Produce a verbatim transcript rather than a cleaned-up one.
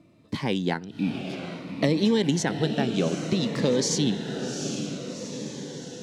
太阳雨。呃，因为理想混蛋有地科系。